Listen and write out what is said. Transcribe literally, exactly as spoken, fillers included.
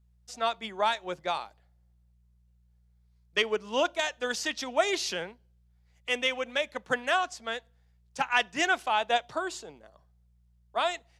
not be right with God. They would look at their situation and they would make a pronouncement to identify that person now, right?